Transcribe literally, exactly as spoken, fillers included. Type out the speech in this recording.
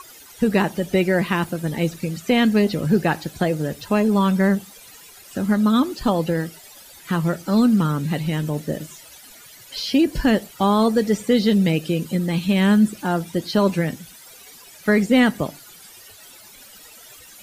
who got the bigger half of an ice cream sandwich or who got to play with a toy longer. So her mom told her how her own mom had handled this. She put all the decision-making in the hands of the children. For example,